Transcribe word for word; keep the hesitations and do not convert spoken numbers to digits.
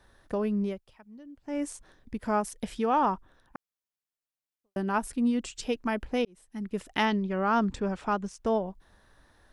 going near Camden Place, because if you are, I'm asking you to take my place and give Anne your arm to her father's door.